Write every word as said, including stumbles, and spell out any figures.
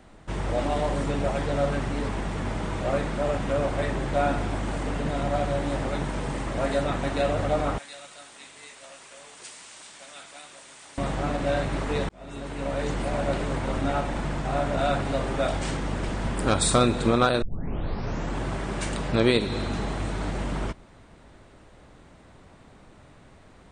وما أرسل حجر الرجيم وإذ تركه حيث كان ثم أراد أن يخرج رجم حجر رمى حجرة في فيه فرشه كما كان ثم هذا جبريل الذي رأيت هذا في النار هذا أهل الرباع. أحسنت. من أيضا نبيل.